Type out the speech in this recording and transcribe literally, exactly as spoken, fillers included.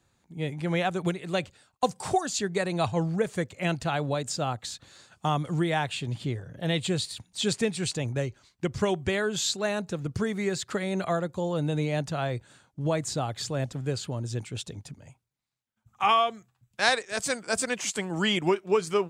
Can we have that? When, like, of course you're getting a horrific anti-White Sox um, reaction here. And it just it's just interesting. They the pro-Bears slant of the previous Crane article and then the anti-White Sox slant of this one is interesting to me. Um, that, that's an that's an interesting read. Was the